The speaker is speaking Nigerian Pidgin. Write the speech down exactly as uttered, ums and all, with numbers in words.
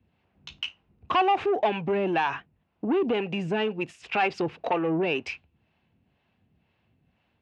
Colorful umbrella wey dem design with stripes of color red.